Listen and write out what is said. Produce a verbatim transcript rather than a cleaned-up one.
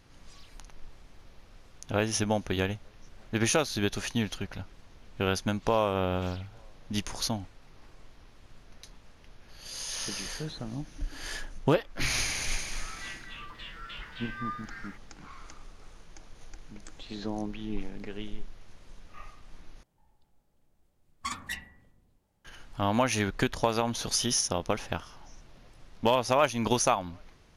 Vas-y, c'est bon, on peut y aller. Dépêche-toi, c'est bientôt fini le truc là. Il reste même pas euh, dix pour cent. C'est du feu ça, non? Ouais. Petit zombie euh, grillé. Alors moi j'ai que trois armes sur six, ça va pas le faire. Bon ça va, j'ai une grosse arme.